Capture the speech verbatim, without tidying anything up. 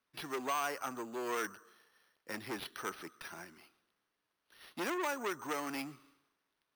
to rely on the Lord and his perfect timing. You know why we're groaning?